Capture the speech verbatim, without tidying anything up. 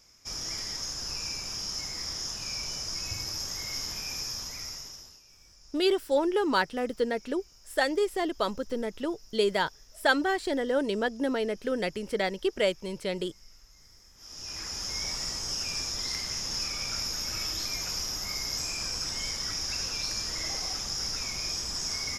మీరు ఫోన్లో మాట్లాడుతున్నట్లు, సందేశాలు పంపుతున్నట్లు లేదా సంభాషణలో నిమగ్నమైనట్లు నటించడానికి ప్రయత్నించండి.